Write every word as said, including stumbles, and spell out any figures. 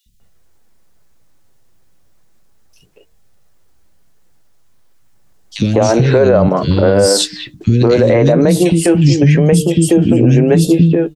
Yani şöyle ama e, böyle eğlenmek mi istiyorsun, düşünmek mi istiyorsun, üzülmek mi istiyorsun?